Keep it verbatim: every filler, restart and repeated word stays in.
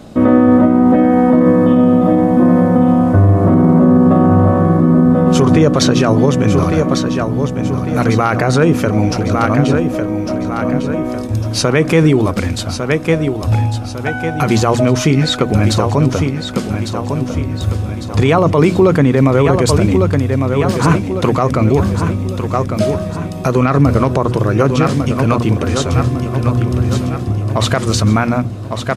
Sortir a passejar el gos ben d'hora. Arribar a casa i fer-me un suc de taronja. Saber què diu la premsa. Avisar els meus fills que comença el conte. Triar la pel·lícula que anirem a veure aquesta nit. Ah, trucar al cangur. Adonar-me que no porto rellotge i que no tinc pressa. Els caps de setmana...